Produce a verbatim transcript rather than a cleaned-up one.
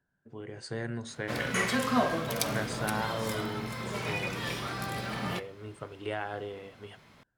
Podría ser, no sé, un asado con eh, mis familiares, mis